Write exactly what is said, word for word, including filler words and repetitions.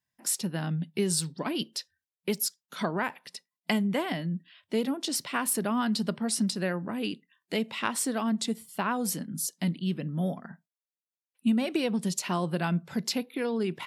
next to them is right. It's correct. And then they don't just pass it on to the person to their right, they pass it on to thousands and even more. You may be able to tell that I'm particularly